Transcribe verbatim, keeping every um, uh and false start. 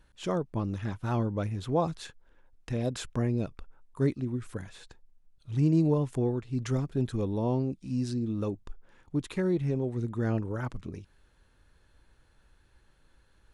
Sharp on the half hour by his watch, Tad sprang up, greatly refreshed. Leaning well forward, he dropped into a long, easy lope, which carried him over the ground rapidly.